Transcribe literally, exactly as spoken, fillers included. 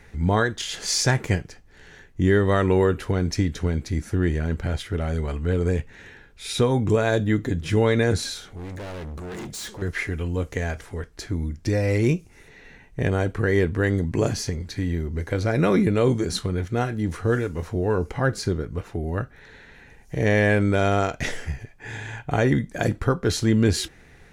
March second, year of our Lord twenty twenty-three. I'm Pastor Eladio Valverde. So glad you could join us. We've got a great scripture to look at for today, and I pray it bring a blessing to you, because I know you know this one. If not, you've heard it before or parts of it before. And uh, I I purposely miss